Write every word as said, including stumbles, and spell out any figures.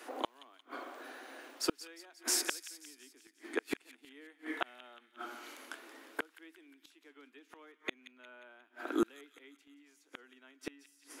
All right. So, so yeah, electronic music, as you, as you can hear, um, got created in Chicago and Detroit in uh, late eighties, early nineties.